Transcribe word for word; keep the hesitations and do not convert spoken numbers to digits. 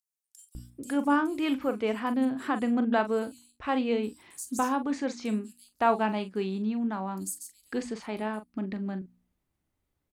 गोबां डिलफोर देरहानो हादोंमोनब्लाबो फारियै बा बोसोरसिम दावगानाय गैयैनि उनाव आं गोसो सायराब मोनदोंमोन।